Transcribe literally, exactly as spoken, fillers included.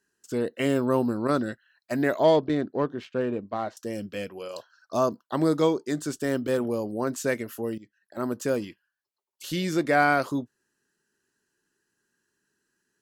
and Roman Runner, and they're all being orchestrated by Stan Bedwell. Um, I'm going to go into Stan Bedwell one second for you, and I'm going to tell you, he's a guy who